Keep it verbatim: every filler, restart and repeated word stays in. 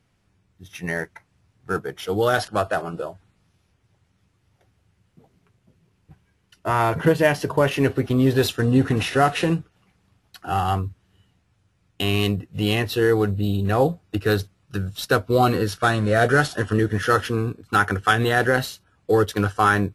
is generic verbiage. So we'll ask about that one, Bill. Uh, Chris asked a question if we can use this for new construction. Um, and the answer would be no, because the step one is finding the address, and for new construction, it's not going to find the address, or it's going to find